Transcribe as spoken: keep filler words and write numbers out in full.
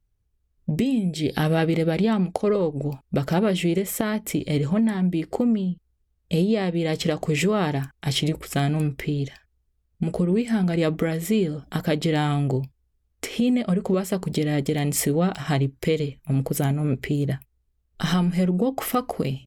Bingi ababaire bari aha mukoro ogwo bakaba bajwaire esaati eriho namba ikumi ei yabaire akira kujwara akiri kuzaana omupiira. Mukuru w'ihanga lya Brazil akagira ngu tihaine orikubaasa kugerageranisibwa ahari Pele omu kuzaana omupiira. Aha muheru gw'okufa kwe